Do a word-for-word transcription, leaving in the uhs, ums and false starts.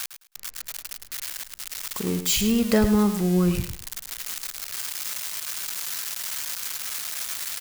включи домовой